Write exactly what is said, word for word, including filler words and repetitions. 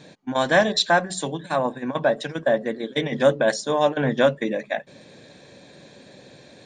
مادرش قبل سقوط هواپیما بچه رو در جلیقه نجات بسته و حالا نجات پیدا کرده.